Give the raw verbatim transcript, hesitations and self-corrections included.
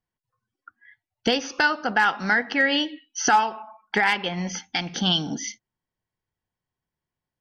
They spoke about Mercury, salt, dragons, and kings.